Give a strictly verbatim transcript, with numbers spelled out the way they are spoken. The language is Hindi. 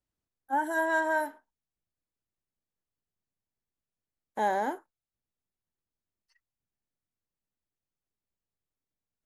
हाँ हाँ हाँ हाँ हाँ।